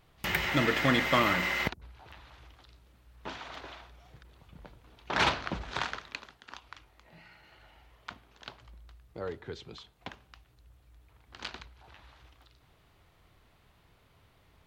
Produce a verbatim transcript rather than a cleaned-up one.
Number twenty-five. Merry Christmas.